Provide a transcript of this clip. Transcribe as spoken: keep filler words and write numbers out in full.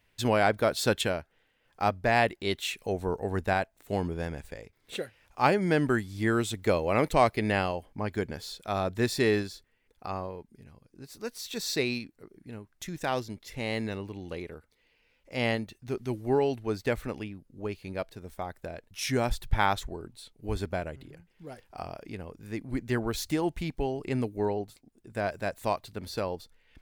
reason why I've got such a a bad itch over, over that form of M F A. Sure. I remember years ago, and I'm talking now, my goodness, uh, this is, uh, you know, let's, let's just say, you know, two thousand ten and a little later. And the the world was definitely waking up to the fact that just passwords was a bad idea. Right. Uh, you know, they, we, there were still people in the world that, that thought to themselves,